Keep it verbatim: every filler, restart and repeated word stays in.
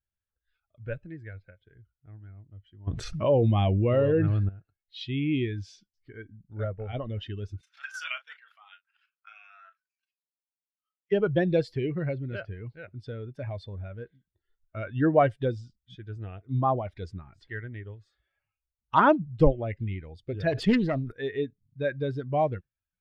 Bethany's got a tattoo. I don't mean I don't know if she wants. Oh my word! Knowing that she is uh, rebel. I don't know if she listens. So I think you're fine. Uh, yeah, but Ben does too. Her husband does yeah, too. Yeah. And so that's a household habit. Uh, your wife does. She does not. My wife does not. Scared of needles. I don't like needles, but yeah. tattoos. I'm. It, it that doesn't bother me.